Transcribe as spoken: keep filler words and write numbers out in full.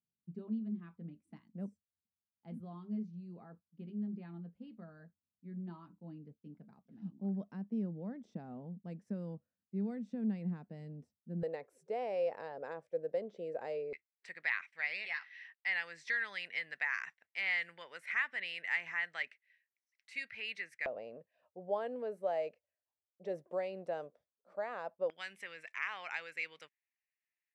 don't even have to make sense. Nope. As long as you are getting them down on the paper, you're not going to think about them anymore. Well, at the award show, like, so the award show night happened. Then the next day, um, after the benchies, I took a bath, right? Yeah. And I was journaling in the bath. And what was happening, I had like two pages going. One was like just brain dump crap, but once it was out, I was able to